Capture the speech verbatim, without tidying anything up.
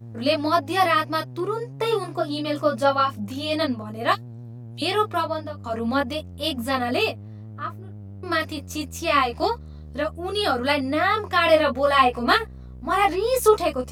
ले मध्यरातमा तुरुन्तै उनको इमेलको जवाफ दिएनन् भनेर मेरो प्रबन्धकहरूमध्ये एकजनाले आफ्नो टिममाथि चिच्याएको र उनीहरूलाई नाम काढेर बोलाएकोमा मलाई रिस उठेको थियो।